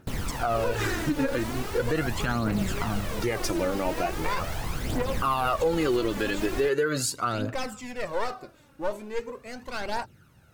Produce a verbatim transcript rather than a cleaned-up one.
Uh, a, a bit of a challenge. Um, Do you have to learn all that now? Uh, only a little bit of it. There, there was. Uh, em caso de derrota, o Alvinegro entrará